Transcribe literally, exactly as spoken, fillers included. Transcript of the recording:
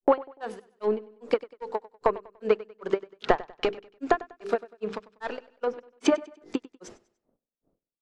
cuentas de la Unión que tuvo como Comisión de Cordel, que preguntaron que fue para informarle que los beneficiarios